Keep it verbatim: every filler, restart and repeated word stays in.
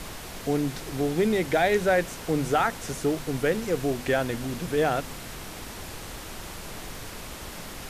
Und worin ihr geil seid und sagt es so. Und wenn ihr wo gerne gut wärt,